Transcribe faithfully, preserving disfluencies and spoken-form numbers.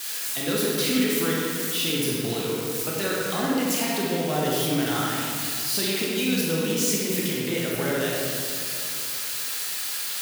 And those are two different shades of blue, but they're undetectable by the human eye. So you can use the least significant bit of whatever that